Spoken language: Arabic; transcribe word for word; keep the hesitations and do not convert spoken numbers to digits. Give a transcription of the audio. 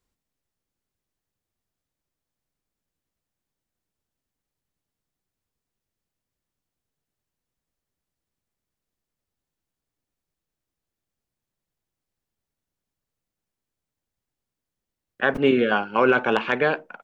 يا ابني هقول لك على حاجة.